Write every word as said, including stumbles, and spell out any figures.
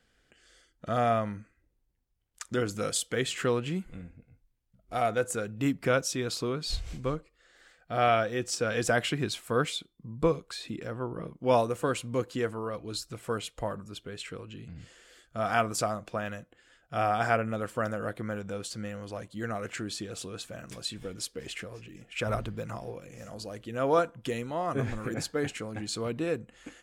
Um, there's the Space Trilogy. Mm-hmm. Uh, that's a deep cut C S. Lewis book. Uh, it's uh, it's actually his first books he ever wrote. Well, the first book he ever wrote was the first part of the Space Trilogy, mm. uh, Out of the Silent Planet. Uh, I had another friend that recommended those to me and was like, "You're not a true C S. Lewis fan unless you've read the Space Trilogy." Shout out to Ben Holloway. And I was like, you know what? Game on. I'm going to read the Space Trilogy. So I did.